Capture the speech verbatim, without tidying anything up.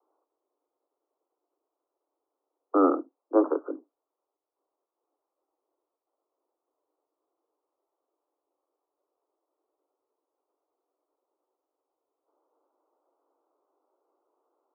Hmm, interesting.